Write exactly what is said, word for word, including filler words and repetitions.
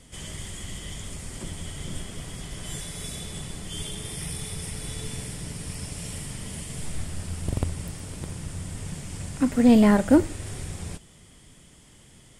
അപ്പോൾ എല്ലാവർക്കും